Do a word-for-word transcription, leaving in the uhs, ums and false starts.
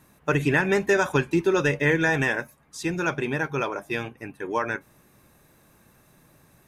Originalmente bajo el título de Airline Earth, siendo la primera colaboración entre Warner Bros.